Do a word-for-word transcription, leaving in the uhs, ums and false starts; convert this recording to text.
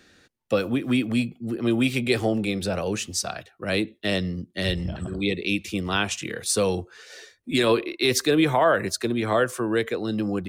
But we, we, we, we, I mean, we could get home games out of Oceanside, right? And, and yeah. I mean, we had eighteen last year. So, you know, it's going to be hard. It's going to be hard for Rick at Lindenwood